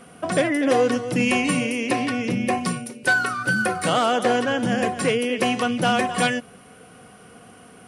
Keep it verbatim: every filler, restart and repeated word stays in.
பெண்ணொருத்தி காதலன தேடி வந்தாள் கண்